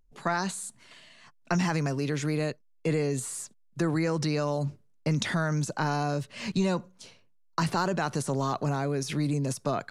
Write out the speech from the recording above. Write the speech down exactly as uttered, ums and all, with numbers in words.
press. I'm having my leaders read it. It is the real deal in terms of, you know, I thought about this a lot when I was reading this book.